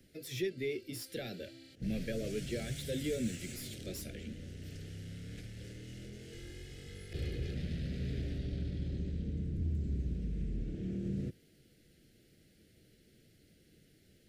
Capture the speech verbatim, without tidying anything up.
G D Estrada, uma bela obra de arte italiana, diga-se de passagem.